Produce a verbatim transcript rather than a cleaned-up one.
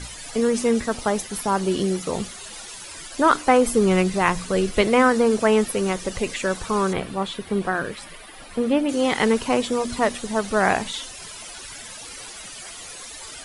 and resumed her place beside the easel. Not facing it exactly, but now and then glancing at the picture upon it while she conversed, and giving it an occasional touch with her brush.